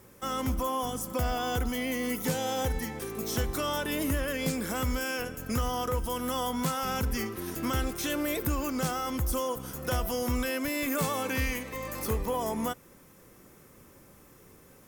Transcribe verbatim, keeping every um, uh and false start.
هم باز برمیگردی، چه کاریه این همه نارو و نامردی؟ من که میدونم تو دووم نمیاری، تو با من